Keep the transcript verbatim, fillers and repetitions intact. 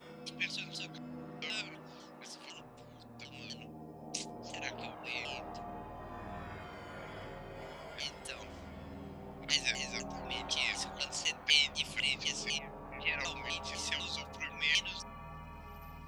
perso il suo questo sarà convinto. Esattamente isso, quando você tem de frente assim, geralmente se usa por menos